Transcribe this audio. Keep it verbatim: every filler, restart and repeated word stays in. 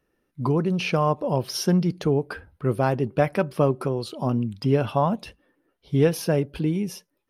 Gordon Sharp of Cindy Talk provided backup vocals on Dear Heart, Hearsay Please,